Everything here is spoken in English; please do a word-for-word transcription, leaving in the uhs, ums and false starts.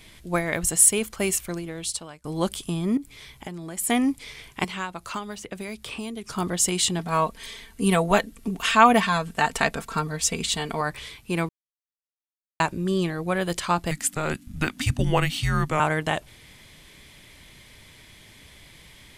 where it was a safe place for leaders to like look in and listen and have a converse, a very candid conversation about, you know, what, how to have that type of conversation, or, you know, that mean, or what are the topics that, that people want to hear about, or that